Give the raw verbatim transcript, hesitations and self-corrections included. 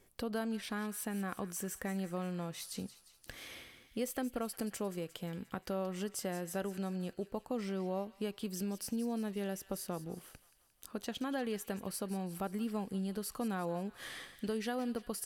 To da mi szansę na odzyskanie wolności. Jestem prostym człowiekiem, a to życie zarówno mnie upokorzyło, jak i wzmocniło na wiele sposobów. Chociaż nadal jestem osobą wadliwą i niedoskonałą, dojrzałem do postawy